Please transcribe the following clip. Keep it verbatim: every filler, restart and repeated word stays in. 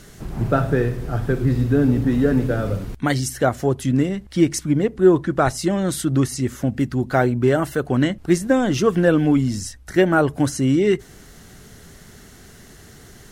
Il pas fait affaire président ni pays ni caravane. Magistrat Fortuné qui exprimait préoccupation sur dossier fonds Petro-Caribéen fait connaître président Jovenel Moïse très mal conseillé